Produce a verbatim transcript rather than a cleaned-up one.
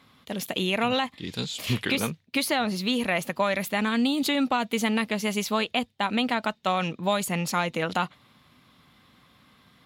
Tervetuloa Iirolle. Kiitos. Kyllä. Kys- kyse on siis vihreistä koirista ja nämä on niin sympaattisen näköisiä. Siis voi että, menkää katsomaan Voicen saitilta.